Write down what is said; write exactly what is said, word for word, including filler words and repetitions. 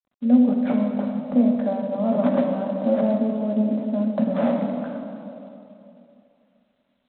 no gucunga umutekano w'Abanyarwanda bari muri Centrafrique